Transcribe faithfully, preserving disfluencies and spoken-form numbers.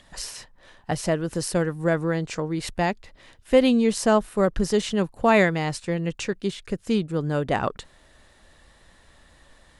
I said with a sort of reverential respect. "Fitting yourself for a position of choir master in a Turkish cathedral, no doubt."